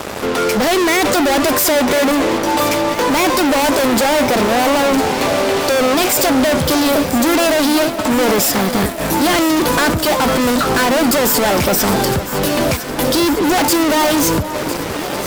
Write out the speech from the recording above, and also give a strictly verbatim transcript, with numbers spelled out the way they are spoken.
भाई मैं तो बहुत एक्साइटेड हूँ, मैं तो बहुत एंजॉय करने वाला हूँ। तो नेक्स्ट अपडेट के लिए जुड़े रहिए मेरे साथ, यानी आपके अपने आरव जायसवाल के साथ। Keep watching guys.